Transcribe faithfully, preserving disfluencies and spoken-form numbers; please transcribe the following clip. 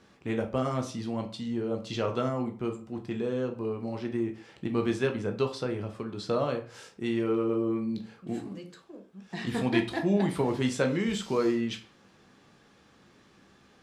Les lapins, s'ils ont un petit, un petit jardin où ils peuvent brouter l'herbe, manger des, les mauvaises herbes, ils adorent ça, ils raffolent de ça. Et, et, euh, ils font des trous. Ils font des trous, ils, font, ils s'amusent, quoi. Et je...